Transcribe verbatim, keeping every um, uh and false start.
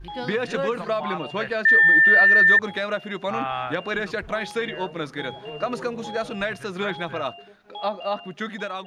Bia bड़ problem वो क्या तुम अगर जोकुन कैमरा फिर पन यपर ट्रंच सारी ओपन कर कम अज कम गोस नाइट रच नफर चौकीदार